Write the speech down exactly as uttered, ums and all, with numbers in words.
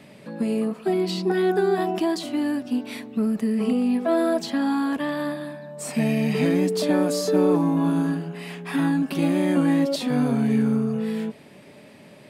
We wish 날도 아껴주기 모두 이뤄져라. 새해 첫 소원 함께 외쳐요.